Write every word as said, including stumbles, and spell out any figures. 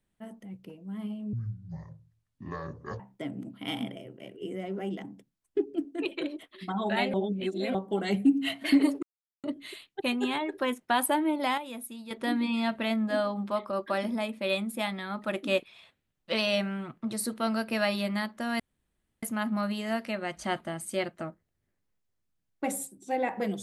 Hasta que va en Málaga. de mujeres, bebida y bailando. Más o Vale, menos va por ahí. genial, pues pásamela y así yo también aprendo un poco cuál es la diferencia, ¿no? Porque em, yo supongo que vallenato es más movido que bachata, ¿cierto? Pues, rela- bueno,